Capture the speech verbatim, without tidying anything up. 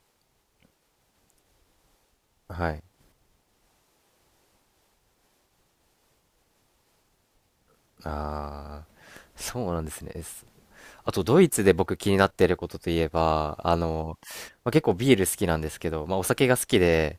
はい。ああ、そうなんですね。すあと、ドイツで僕気になっていることといえば、あの、まあ、結構ビール好きなんですけど、まあ、お酒が好きで、